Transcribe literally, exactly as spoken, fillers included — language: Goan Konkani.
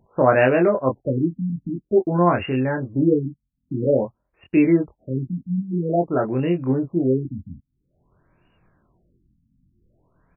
सोऱ्यावेलो अबकारी उणो आशिल्ल्यान दुयेंस पिरो स्पिरीट हांची लागूनय गोंयची वळख आसा.